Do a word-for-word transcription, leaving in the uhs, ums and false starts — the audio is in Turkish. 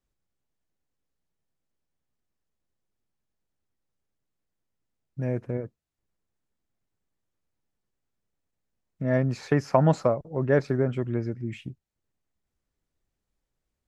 Evet, evet. Yani şey samosa o gerçekten çok lezzetli bir şey.